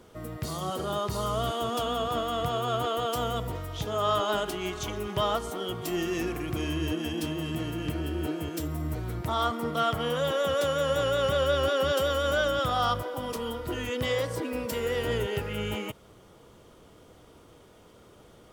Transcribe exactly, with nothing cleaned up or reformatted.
Аралап шар ичин басып жүргөн андагы ак бурул түнесиңдеби